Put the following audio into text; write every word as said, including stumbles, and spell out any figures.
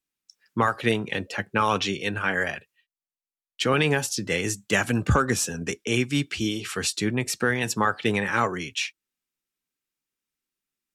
marketing, and technology in higher ed. Joining us today is Devin Purgason, the A V P for Student Experience Marketing and Outreach.